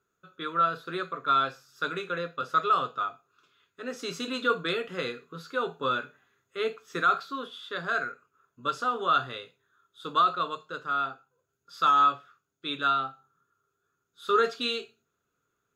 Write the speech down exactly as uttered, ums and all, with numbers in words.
पिवळा सूर्यप्रकाश सगळीकडे पसरला होता यानी सिसिली जो बेट है उसके ऊपर एक सिराक्सो शहर बसा हुआ है। सुबह का वक्त था, साफ पीला, सूरज की